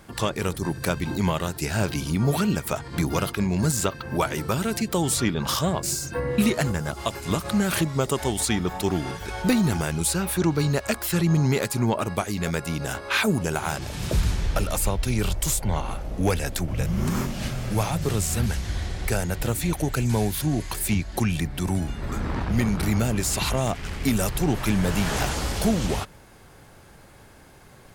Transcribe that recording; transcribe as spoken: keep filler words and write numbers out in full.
طائرة ركاب الإمارات هذه مغلفة بورق ممزق وعبارة توصيل خاص، لأننا أطلقنا خدمة توصيل الطرود بينما نسافر بين أكثر من مئة وأربعين مدينة حول العالم. الأساطير تصنع ولا تولد، وعبر الزمن كانت رفيقك الموثوق في كل الدروب، من رمال الصحراء إلى طرق المدينة. قوة